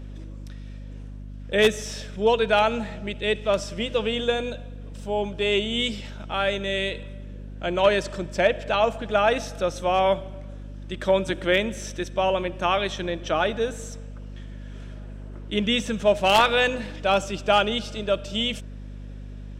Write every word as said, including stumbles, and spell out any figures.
Es wurde dann mit etwas Widerwillen vom D I eine, ein neues Konzept aufgegleist. Das war die Konsequenz des parlamentarischen Entscheides. In diesem Verfahren, das sich da nicht in der Tiefe